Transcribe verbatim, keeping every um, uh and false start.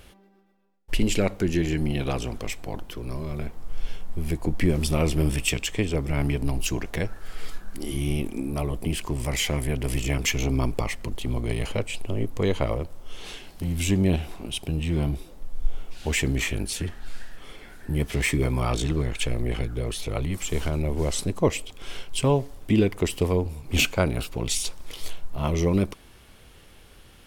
Pięć lat powiedzieli, że mi nie dadzą paszportu, no ale wykupiłem, znalazłem wycieczkę i zabrałem jedną córkę i na lotnisku w Warszawie dowiedziałem się, że mam paszport i mogę jechać, no i pojechałem. I w Rzymie spędziłem osiem miesięcy. Nie prosiłem o azyl, bo ja chciałem jechać do Australii i przyjechałem na własny koszt, co bilet kosztował mieszkania w Polsce, a żonę